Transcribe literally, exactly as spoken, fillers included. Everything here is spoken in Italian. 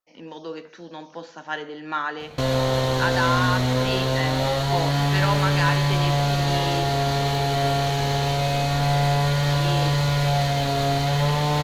in modo che tu non possa fare del male ad altri, eh, oh, però magari tenerti